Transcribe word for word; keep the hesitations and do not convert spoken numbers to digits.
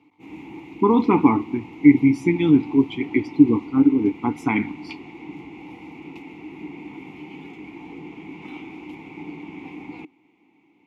Por otra parte, el diseño del coche estuvo a cargo de Pat Symonds.